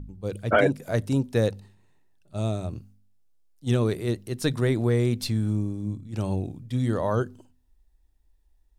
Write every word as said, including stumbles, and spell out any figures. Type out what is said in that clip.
But I All think right. I think that, um, you know, it, it's a great way to, you know, do your art.